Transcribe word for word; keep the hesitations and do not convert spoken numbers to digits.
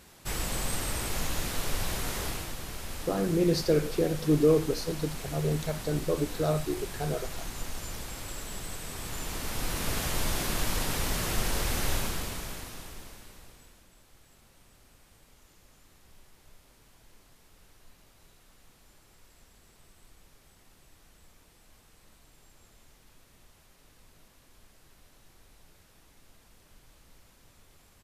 Prime Minister Pierre Trudeau presented Canadian captain Bobby Clarke with the Canada hat.